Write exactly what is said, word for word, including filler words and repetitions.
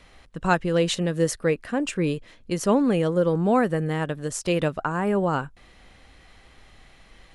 The population of this great country is only a little more than that of the state of Iowa.